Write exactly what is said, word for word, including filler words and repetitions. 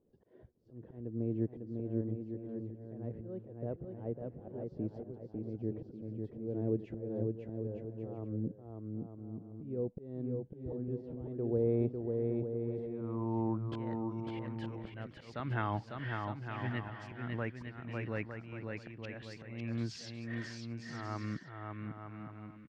some kind of major, kind of major, major, and I feel like at that point, I that I see some major, major, and I would try, I would try to um um be open, or just find a way, a way to get him to open up somehow, somehow, even if, even like, like, like, like, like, like, like things, um, um, um.